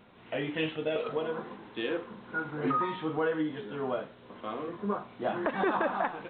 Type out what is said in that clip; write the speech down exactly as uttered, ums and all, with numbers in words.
Are you finished with that, whatever? Yeah. Are you finished with whatever you just threw away? Come on. Yeah.